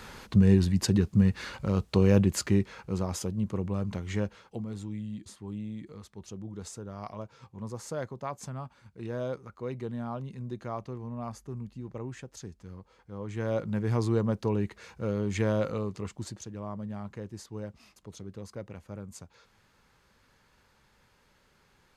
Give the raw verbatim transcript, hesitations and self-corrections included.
s více dětmi, to je vždycky zásadní problém, takže omezují svoji spotřebu, kde se dá, ale ono zase jako ta cena je takový geniální indikátor, ono nás to nutí opravdu šetřit, jo? Jo, že nevyhazujeme tolik, že trošku si předěláme nějaké ty svoje spotřebitelské preference.